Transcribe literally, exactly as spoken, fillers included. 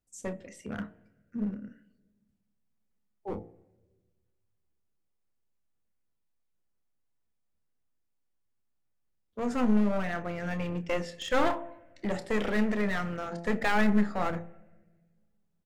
Soy pésima. Mm. Uh, Vos sos muy buena poniendo límites. Yo lo estoy reentrenando, estoy cada vez mejor.